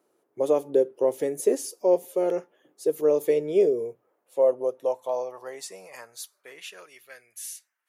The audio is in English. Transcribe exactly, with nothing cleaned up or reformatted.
Most of the provinces offer several venues for both local racing and special events.